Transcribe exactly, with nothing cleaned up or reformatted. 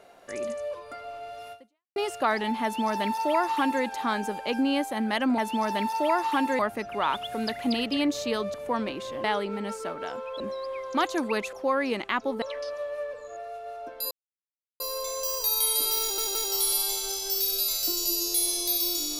The Japanese garden has more than four hundred tons of igneous and metamorphic has more than four hundred metamorphic rock from the Canadian Shield Formation, Valley, Minnesota, much of which quarry in Apple Valley.